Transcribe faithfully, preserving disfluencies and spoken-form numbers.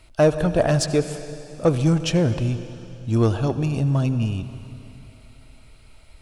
I have come to ask if, of your charity, you will help me in my need.